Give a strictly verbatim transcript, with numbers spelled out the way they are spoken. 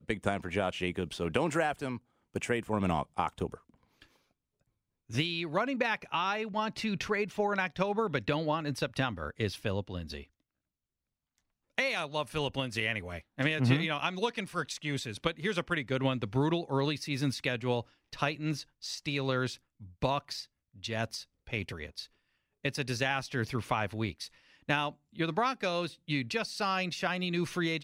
big time for Josh Jacobs. So don't draft him, but trade for him in October. The running back I want to trade for in October but don't want in September is Phillip Lindsay. Hey, I love Phillip Lindsay anyway. I mean, it's, mm-hmm. you know, I'm looking for excuses, but here's a pretty good one. The brutal early season schedule: Titans, Steelers, Bucks, Jets, Patriots. It's a disaster through five weeks. Now, you're the Broncos. You just signed shiny new free agent